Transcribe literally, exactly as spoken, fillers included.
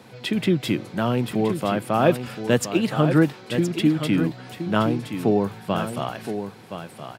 two two two, nine four five five. That's eight hundred, two two two, nine four five five.